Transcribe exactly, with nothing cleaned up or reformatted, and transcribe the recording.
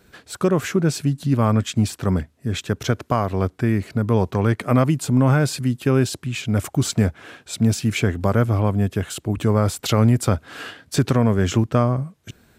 Skoro všude svítí vánoční stromy. Ještě před pár lety jich nebylo tolik a navíc mnohé svítily spíš nevkusně, směsí všech barev, hlavně těch z pouťové střelnice. Citronově žlutá,